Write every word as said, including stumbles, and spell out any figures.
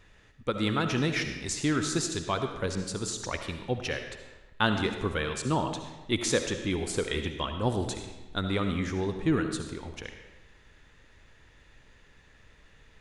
But the imagination is here assisted by the presence of a striking object, and yet prevails not, except it be also aided by novelty and the unusual appearance of the object.